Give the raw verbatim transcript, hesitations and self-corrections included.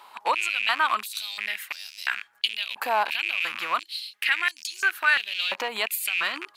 Unsere Männer und Frauen der Feuerwehr. In der Uecker-Randau-Region kann man diese Feuerwehrleute jetzt sammeln